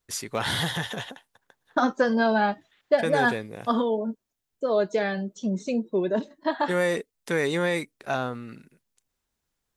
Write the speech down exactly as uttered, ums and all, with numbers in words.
习惯。哦，真的吗？那真的那真的。哦，做我家人挺幸福的。因为对，因为嗯。